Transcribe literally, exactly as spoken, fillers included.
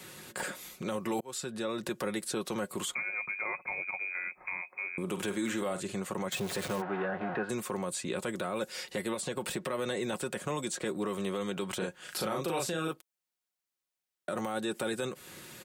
No, dlouho se dělaly ty predikce o tom, jak Rusko dobře využívá těch informačních technologií, nějakých dezinformací a tak dále. Jak je vlastně jako připravené i na té technologické úrovni velmi dobře. Co nám to vlastně armádě tady ten